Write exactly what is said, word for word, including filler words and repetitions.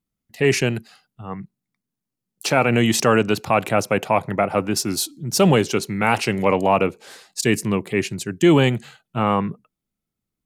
Um, Chad, I know you started this podcast by talking about how this is in some ways just matching what a lot of states and locations are doing. Um,